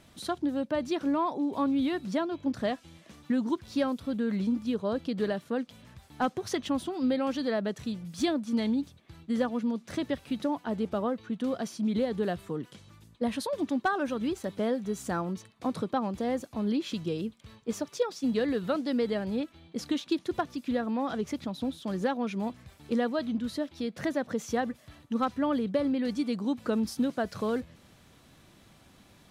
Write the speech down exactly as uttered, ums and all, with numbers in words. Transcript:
Soft ne veut pas dire lent ou ennuyeux, bien au contraire. Le groupe qui est entre de l'indie rock et de la folk a pour cette chanson mélangé de la batterie bien dynamique, des arrangements très percutants à des paroles plutôt assimilées à de la folk. La chanson dont on parle aujourd'hui s'appelle The Sounds, entre parenthèses Only She Gave, est sortie en single le vingt-deux mai dernier, et ce que je kiffe tout particulièrement avec cette chanson, ce sont les arrangements et la voix d'une douceur qui est très appréciable, nous rappelant les belles mélodies des groupes comme Snow Patrol,